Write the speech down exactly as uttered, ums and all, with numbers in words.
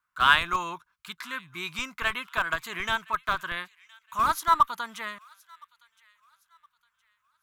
कांय लोक कितले बेगीन क्रेडिट कार्डाच्या रिणांत पडटात रे, कळच ना म्हाका तांचें.